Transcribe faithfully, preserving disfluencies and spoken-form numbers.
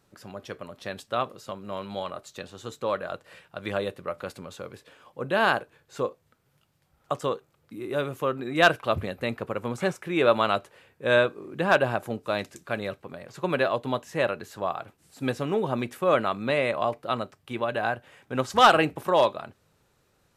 som man köper någon tjänst av, som någon månadstjänst, och så står det att, att vi har jättebra customer service. Och där så, alltså, jag får hjärtklappningen att tänka på det, för sen skriver man att uh, det här det här funkar inte, kan ni hjälpa mig. Så kommer det automatiserade svar, som, som nog har mitt förnamn med och allt annat kiva där, men de svarar inte på frågan.